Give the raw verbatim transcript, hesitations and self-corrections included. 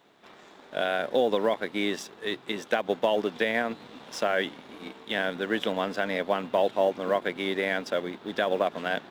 Uh, all the rocker gears is double bolted down, so you know the original ones only have one bolt holding the rocker gear down, so we, we doubled up on that.